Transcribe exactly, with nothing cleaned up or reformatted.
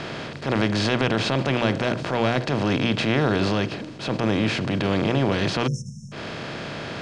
kind of exhibit or something like that proactively each year is like something that you should be doing anyway. So